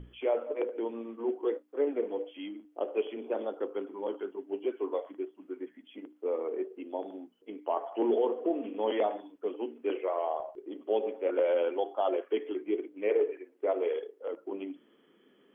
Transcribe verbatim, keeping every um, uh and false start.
Și asta este un lucru extrem de nociv. Asta și înseamnă că pentru noi, pentru bugetul, va fi destul de dificil să estimăm impactul. Oricum, noi am căzut deja impozitele locale pe clădiri nerezidențiale cu un